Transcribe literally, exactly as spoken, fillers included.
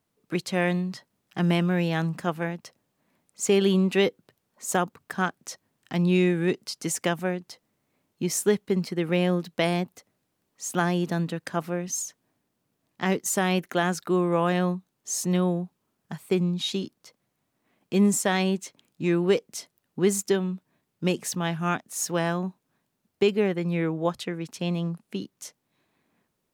returned, a memory uncovered, saline drip, sub-cut, a new route discovered. You slip into the railed bed, slide under covers. Outside Glasgow Royal, snow, a thin sheet. Inside, your wit, wisdom, makes my heart swell, bigger than your water-retaining feet.